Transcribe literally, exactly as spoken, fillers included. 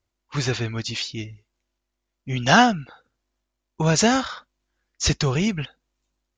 Vous avez modifié… une âme ? Au hasard ? C'est horrible.